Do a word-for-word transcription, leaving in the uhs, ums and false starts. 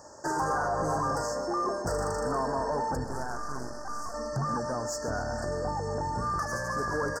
And all my open draft and it don't stop. Your boy